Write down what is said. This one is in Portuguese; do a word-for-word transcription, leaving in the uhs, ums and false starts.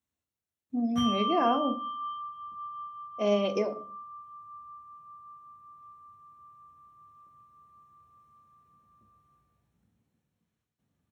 Hum, legal. É, eu